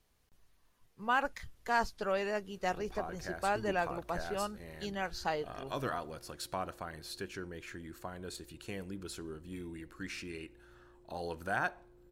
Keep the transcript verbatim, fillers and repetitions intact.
Mark Castro era el guitarrista principal de la agrupación Inner Circle. Uh, other outlets like Spotify and Stitcher, make sure you find us. If you can, leave us a review. We appreciate all of that.